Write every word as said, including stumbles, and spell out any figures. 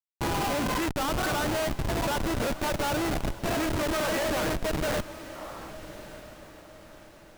उसकी जांच कराएंगे ताकि भ्रष्टाचारी